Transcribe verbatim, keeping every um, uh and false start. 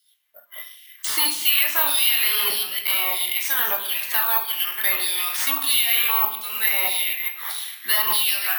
Sí, sí, eso había leído. Eh, eso no lo prestará, bueno, pero siempre hay un montón de, de anécdotas